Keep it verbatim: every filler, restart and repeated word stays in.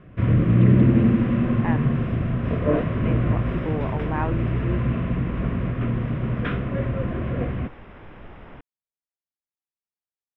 Um, based on what people will allow you to do.